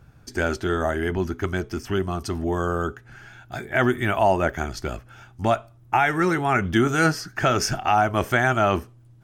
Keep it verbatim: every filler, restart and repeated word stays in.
tester? Are you able to commit to three months of work? Every, you know, all that kind of stuff. But I really want to do this because I'm a fan of